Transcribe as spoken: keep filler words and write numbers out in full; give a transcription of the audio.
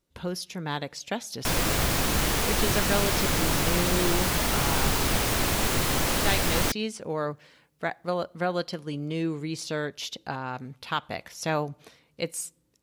post-traumatic stress disorder, which is a relatively new uh, diagnosis or re- rel- relatively new researched um, topic. So it's